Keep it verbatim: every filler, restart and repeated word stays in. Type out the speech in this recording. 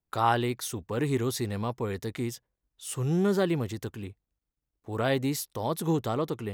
काल एक superhero cinema पळयतकीच सुन्न जाली म्हाजी तकली. पुराय दीस तोच घुंवतालो तकलेंत.